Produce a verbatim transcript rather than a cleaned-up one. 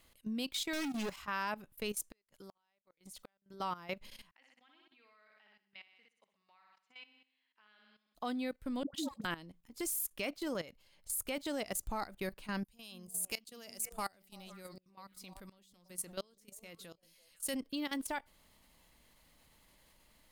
make sure you have Facebook Live or Instagram Live as one of your um, methods of marketing um, on your promotional plan. Just schedule it. Schedule it as part of your campaign. Schedule it as part of, you know, your marketing promotional visibility schedule. So, you know, and start